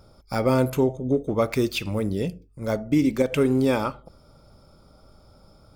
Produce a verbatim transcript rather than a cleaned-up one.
abantu okugukubako ekimunye nga bbiri gatonnya